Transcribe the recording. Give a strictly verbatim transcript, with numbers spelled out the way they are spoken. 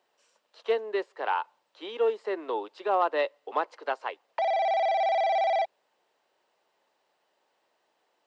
危険ですから黄色い線の内側でお待ちください。